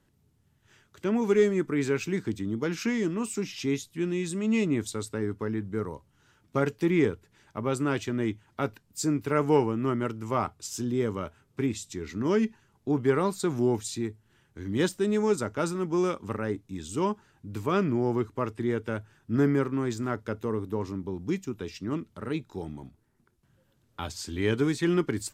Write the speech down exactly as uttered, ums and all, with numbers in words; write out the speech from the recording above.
К тому времени произошли хоть и небольшие, но существенные изменения в составе Политбюро. Портрет, обозначенный от центрового номер два слева «Престижной», убирался вовсе. Вместо него заказано было в райизо два новых портрета, номерной знак которых должен был быть уточнен райкомом. А следовательно, представляется